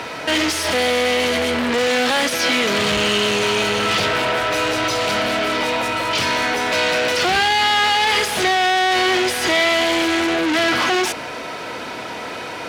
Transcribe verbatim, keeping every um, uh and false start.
Essaie de me rassurer. Toi seul sais me consoler.